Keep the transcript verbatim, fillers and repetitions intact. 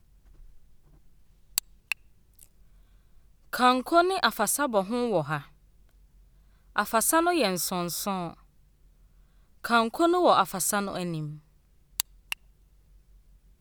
Kanko ne afasa bɔ ho wɔ ha. Afasa no yɛ nsonson. Kanko no wɔ afasa no anim.